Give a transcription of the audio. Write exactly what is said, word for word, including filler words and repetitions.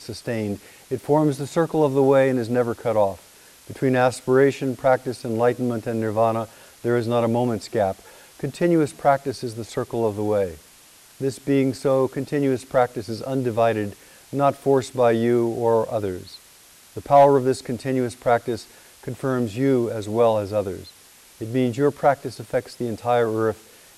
sustained. It forms the circle of the way and is never cut off. Between aspiration, practice, enlightenment, and nirvana, there is not a moment's gap. Continuous practice is the circle of the way. This being so, continuous practice is undivided, not forced by you or others. The power of this continuous practice confirms you as well as others. It means your practice affects the entire earth